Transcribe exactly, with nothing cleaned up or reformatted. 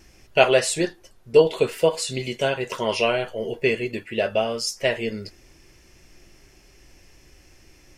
Par la suite, d'autres forces militaires étrangères ont opéré depuis la base Tarin.